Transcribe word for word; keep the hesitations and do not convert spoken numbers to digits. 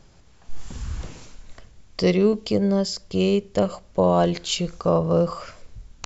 трюки на скейтах пальчиковых